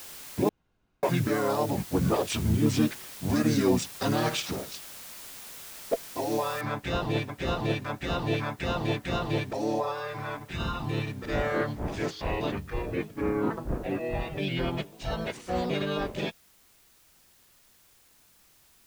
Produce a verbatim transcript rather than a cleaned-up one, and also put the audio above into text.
Gummy Bear album with lots of music, videos, and extras. Oh, I'm a gummy, gummy, gummy, gummy, gummy. Oh, I'm a gummy bear. Yes, I'm a gummy bear. Oh, I'm a yummy, tummy, funny, lucky.